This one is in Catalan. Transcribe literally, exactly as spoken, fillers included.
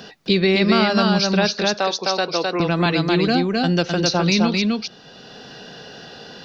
I B M ha demostrat que està al costat del programari lliure en defensar Linux